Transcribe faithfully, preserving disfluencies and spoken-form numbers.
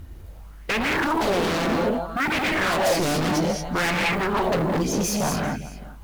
En ocasiones manejan con precisión.